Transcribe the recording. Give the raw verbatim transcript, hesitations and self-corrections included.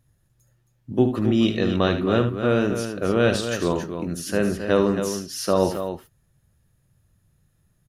Book me and my grandparents a restaurant in Saint Helens South.